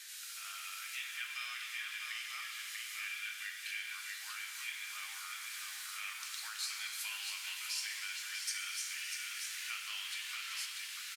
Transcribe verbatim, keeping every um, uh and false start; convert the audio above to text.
in Cambodia and in Bima, and that we can report it in our uh, reports and then follow up on the same measurements as the pathology pathology.